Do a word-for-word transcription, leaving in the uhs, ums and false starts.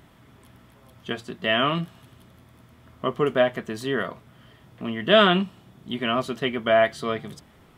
adjust it down, or put it back at the zero. When you're done, you can also take it back, so like if it's